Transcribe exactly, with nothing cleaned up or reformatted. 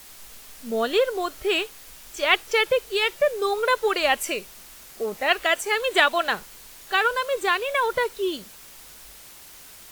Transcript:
মলের মধ্যে চ্যাটচ্যাটে কি একটা নোংরা পড়ে আছে, ওটার কাছে আমি যাব না, কারণ আমি জানি না ওটা কি।